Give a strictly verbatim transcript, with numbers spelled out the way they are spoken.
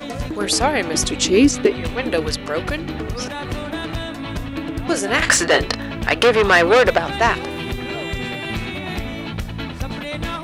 We're sorry, Mister Chase, that your window was broken. It was an accident. I give you my word about that.